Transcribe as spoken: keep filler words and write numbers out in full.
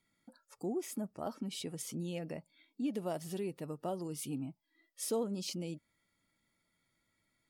вкусно пахнущего снега, едва взрытого полозьями, солнечной